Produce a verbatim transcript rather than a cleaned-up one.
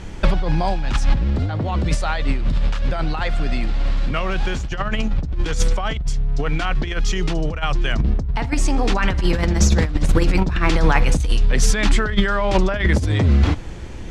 difficult moments. I've walked beside you, done life with you. Know that this journey, this fight, would not be achievable without them. Every single one of you in this room is leaving behind a legacy. A century-year-old legacy